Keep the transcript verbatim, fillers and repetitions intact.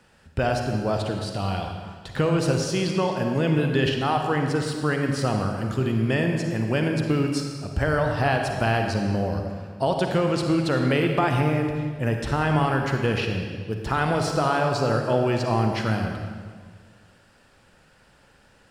Best in Western style. Tecovas has seasonal and limited edition offerings this spring and summer, including men's and women's boots, apparel, hats, bags, and more. All Tecovas boots are made by hand in a time-honored tradition, with timeless styles that are always on trend.